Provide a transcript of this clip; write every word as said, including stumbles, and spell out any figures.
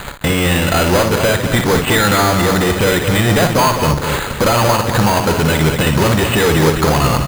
And I love the fact that people are cheering on the Everyday Saturday community. That's awesome. But I don't want it to come off as a negative thing. But let me just share with you what's going on.